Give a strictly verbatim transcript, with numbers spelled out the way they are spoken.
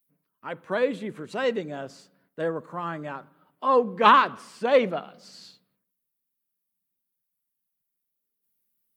I praise you for saving us, they were crying out, oh God, save us.